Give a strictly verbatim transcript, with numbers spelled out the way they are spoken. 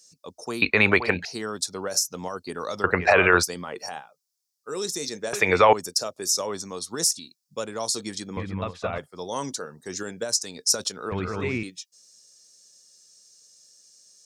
equate anybody compared to the rest of the market or other competitors they might have. Early stage investing is always the toughest, it's always the most risky, but it also gives you the most upside for the long term because you're investing at such an early stage.